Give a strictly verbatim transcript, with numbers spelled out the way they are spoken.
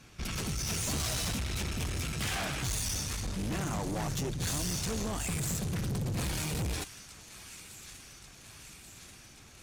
Now watch it come to life.